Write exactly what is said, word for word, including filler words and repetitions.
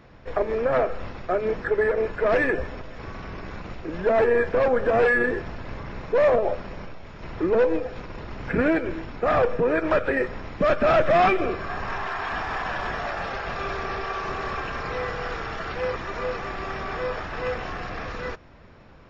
อำนาจอันเกรียงไกรใหญ่เท่าใหญ่ก็ล้มคืนถ้าฝืนมติประชาชน